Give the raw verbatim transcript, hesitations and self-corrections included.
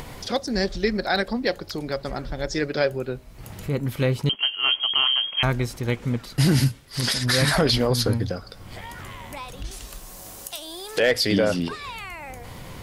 trotzdem eine Hälfte Leben mit einer Kombi abgezogen gehabt am Anfang, als jeder B drei wurde. Wir hätten vielleicht nicht Tages direkt mit, mit dem Werk. Habe ich mir auch so gedacht. Dex wieder. Easy.